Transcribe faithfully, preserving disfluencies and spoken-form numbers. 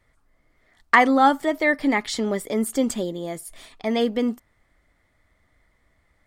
I love that their connection was instantaneous, and they've been